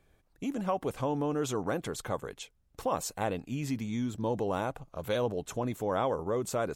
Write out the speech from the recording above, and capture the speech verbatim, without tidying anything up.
Even help with homeowners or renters coverage. Plus, add an easy-to-use mobile app, available twenty-four hour roadside